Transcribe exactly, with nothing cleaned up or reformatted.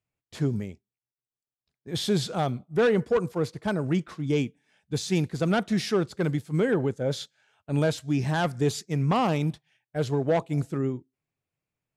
to me. This is um, very important for us to kind of recreate the scene, because I'm not too sure it's going to be familiar with us unless we have this in mind as we're walking through